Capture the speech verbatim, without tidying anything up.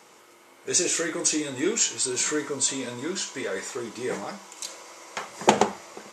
Is this frequency in use? Is this frequency in use? P I three D M I.